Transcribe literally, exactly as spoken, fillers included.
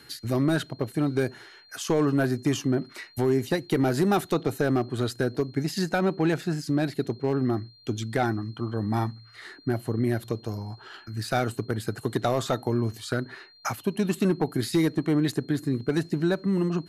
δομές που απευθύνονται σε όλους να ζητήσουμε βοήθεια. Και μαζί με αυτό το θέμα που σας θέτω, επειδή συζητάμε πολύ αυτές τις μέρες και το πρόβλημα των Τζιγκάνων, των Ρωμά, με αφορμή αυτό το δυσάρεστο περιστατικό και τα όσα ακολούθησαν, αυτού του είδους την υποκρισία για την οποία μιλήσατε πριν στην εκπαίδευση, τη βλέπουμε νομίζω